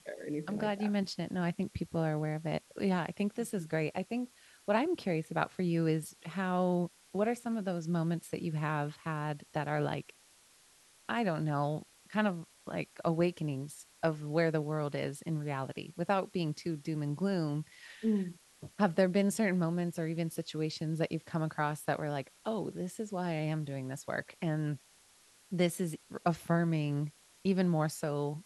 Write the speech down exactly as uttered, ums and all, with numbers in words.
or anything I'm glad like you mentioned it. No, I think people are aware of it. Yeah, I think this is great. I think what I'm curious about for you is how, what are some of those moments that you have had that are like, I don't know, kind of like awakenings of where the world is in reality without being too doom and gloom. Mm. Have there been certain moments or even situations that you've come across that were like, oh, this is why I am doing this work? And this is affirming even more so